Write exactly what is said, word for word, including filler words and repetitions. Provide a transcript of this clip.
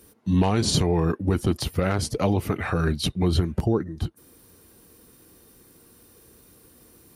Mysore, with its vast elephant herds, was important.